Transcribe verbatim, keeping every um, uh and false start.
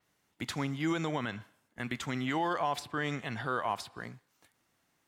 between you and the woman, and between your offspring and her offspring.